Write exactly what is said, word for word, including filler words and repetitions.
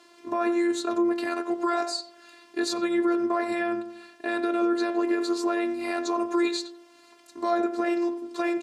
My use of a mechanical press is something you've written by hand, and another example he gives is laying hands on a priest. By the plain, plain